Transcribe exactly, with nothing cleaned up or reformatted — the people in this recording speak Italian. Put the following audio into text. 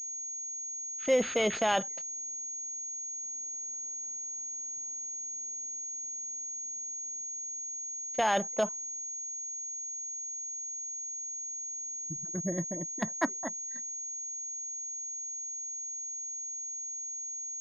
Sì, sì, certo. Certo.